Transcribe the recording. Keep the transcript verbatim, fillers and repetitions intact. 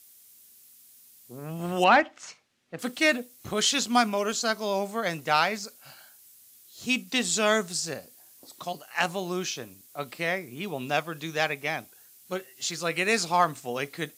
What? If a kid pushes my motorcycle over and dies, he deserves it. It's called evolution, okay? He will never do that again. But she's like, it is harmful. It could